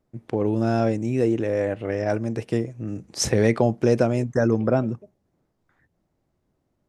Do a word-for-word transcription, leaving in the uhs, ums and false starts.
por una avenida y le, realmente es que mm, se ve completamente alumbrando.